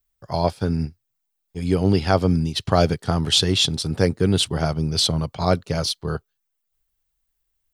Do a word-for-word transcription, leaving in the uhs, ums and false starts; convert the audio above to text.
are often, you know, you only have them in these private conversations. And thank goodness we're having this on a podcast where